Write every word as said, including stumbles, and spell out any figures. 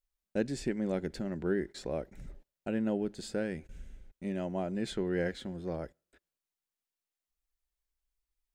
that just hit me like a ton of bricks. Like, I didn't know what to say. You know, my initial reaction was like,